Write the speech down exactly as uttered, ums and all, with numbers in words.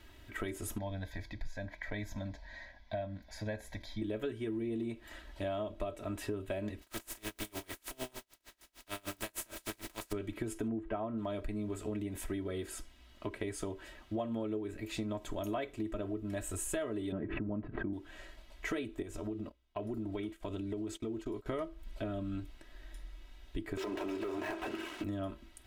it traces more than a fifty percent retracement. Um, so that's the key level here, really. Yeah, but until then, it's the way forward. Uh, that's absolutely possible because the move down, in my opinion, was only in three waves. Okay, so one more low is actually not too unlikely, but I wouldn't necessarily, you know, if you wanted to trade this, I wouldn't, I wouldn't wait for the lowest low to occur, um, because sometimes it doesn't happen. Yeah.